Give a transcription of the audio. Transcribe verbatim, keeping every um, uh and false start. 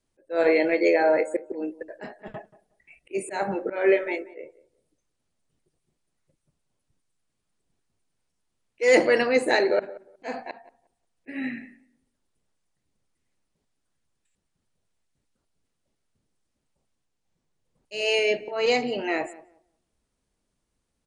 Todavía no he llegado a ese punto. Quizás, muy probablemente. Que después no me salgo. Eh, voy al gimnasio.